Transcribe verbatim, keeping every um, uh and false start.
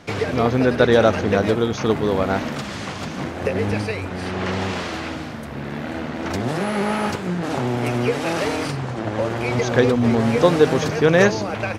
Vamos a intentar llegar al final, yo creo que esto lo puedo ganar. Derecha seis. Izquierda seis. Hemos caído un montón de posiciones.